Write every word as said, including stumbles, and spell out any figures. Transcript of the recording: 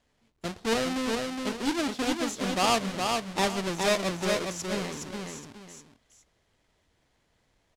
employment, and even campus involvement as a result of their experience.